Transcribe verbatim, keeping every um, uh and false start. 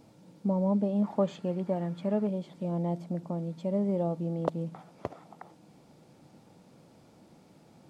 مامان به این خوشگلی دارم، چرا بهش خیانت میکنی؟ چرا زیر آبی میری؟